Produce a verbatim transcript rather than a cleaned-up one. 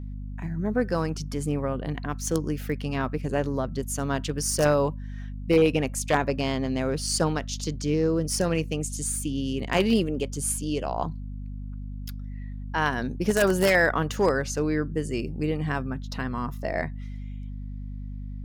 I remember going to Disney World and absolutely freaking out because I loved it so much. It was so big and extravagant, and there was so much to do and so many things to see. I didn't even get to see it all um, because I was there on tour, so we were busy. We didn't have much time off there.